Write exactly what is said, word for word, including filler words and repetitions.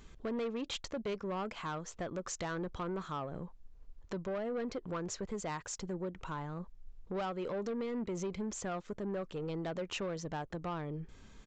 When they reached the big log house that looks down upon the hollow, the boy went at once with his axe to the woodpile, while the older man busied himself with the milking and other chores about the barn.